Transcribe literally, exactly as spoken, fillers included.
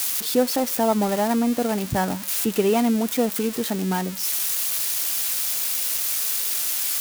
religiosa estaba moderadamente organizada y creían en muchos espíritus animales.